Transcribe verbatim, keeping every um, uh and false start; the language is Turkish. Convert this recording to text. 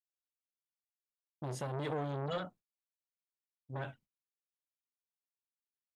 Mesela bir oyunda ben